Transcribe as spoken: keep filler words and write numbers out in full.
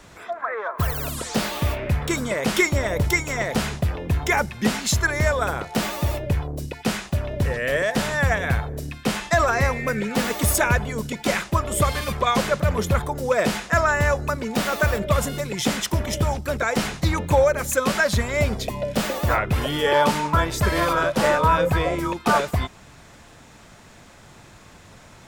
Quem é? Quem é? Quem é? Gabi Estrela! É! Ela é uma menina que sabe o que quer. Quando sobe no palco é pra mostrar como é. Ela é uma menina talentosa, inteligente, conquistou o Cantaí e o coração da gente. Gabi é uma estrela, ela veio pra ficar.